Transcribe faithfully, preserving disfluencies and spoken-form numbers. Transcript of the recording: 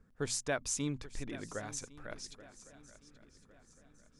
Her step seemed to pity the grass it pressed.